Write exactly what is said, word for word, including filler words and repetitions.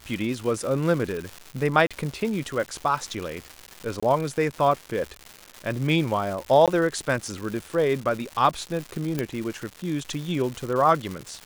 Deputies was unlimited. They might continue to expostulate as long as they thought fit, and meanwhile all their expenses were defrayed by the obstinate community which refused to yield to their arguments.